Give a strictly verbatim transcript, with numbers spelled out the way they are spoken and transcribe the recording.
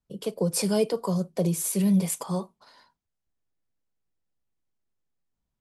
結構違いとかあったりするんですか？